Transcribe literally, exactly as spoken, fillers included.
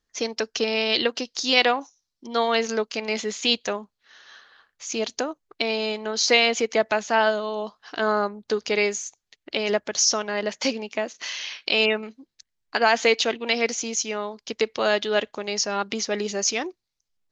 Siento que lo que quiero no es lo que necesito, ¿cierto? Eh, no sé si te ha pasado, am, tú que eres eh, la persona de las técnicas, em, ¿has hecho algún ejercicio que te pueda ayudar con esa visualización?